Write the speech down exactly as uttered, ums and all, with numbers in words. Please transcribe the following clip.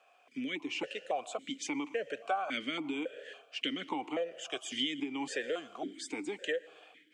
Moi, j'étais choqué contre ça. Puis ça m'a pris un peu de temps avant de justement comprendre ce que tu viens d'énoncer là, Hugo. C'est-à-dire que